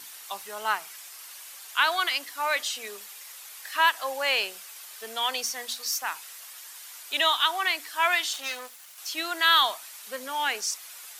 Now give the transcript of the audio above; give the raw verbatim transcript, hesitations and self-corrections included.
of your life. I want to encourage you, cut away the non-essential stuff. You know, I want to encourage you, tune out the noise